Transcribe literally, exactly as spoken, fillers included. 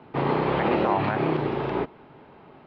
ที่สองนะ